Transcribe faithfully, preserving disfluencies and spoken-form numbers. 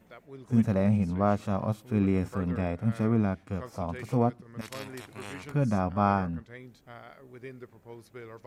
ซึ่งแสดงเห็นว่าชาวออสเตรเลียส่วนใหญ่ต้องใช้เวลาเกือบสองทศวรรษเพื่อดาวน์บ้าน